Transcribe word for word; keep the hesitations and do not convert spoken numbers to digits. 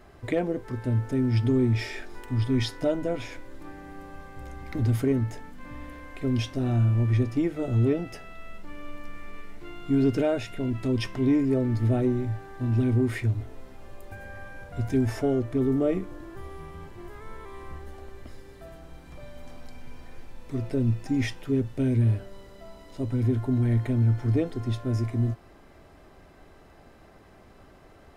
câmara, portanto tem os dois, os dois standards, o da frente, que é onde está a objetiva, a lente, e o de trás, que é onde está o despolido e onde vai, onde leva o filme. E tem o foil pelo meio, portanto isto é para, só para ver como é a câmera por dentro. Isto basicamente